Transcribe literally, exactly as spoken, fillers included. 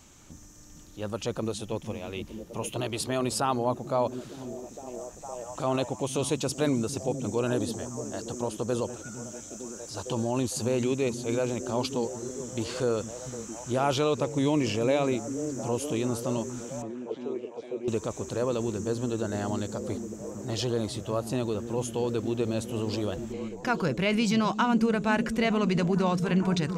Jedva čekam da se to otvori, ali prosto ne bi smeo ni sam ovako kao kao neko ko se osjeća spremnim da se popne gore, ne bi smeo. Eto, prosto bez opreme. Zato molim sve ljude, sve građane, kao što bih ja želeo, tako i oni žele, ali prosto jednostavno bude kako treba, da bude bezbedno i da nemamo nekakvih neželjenih situacija, nego da prosto ovde bude mesto za uživanje. Kako je predviđeno, Avantura park trebalo bi da bude otvoren početkom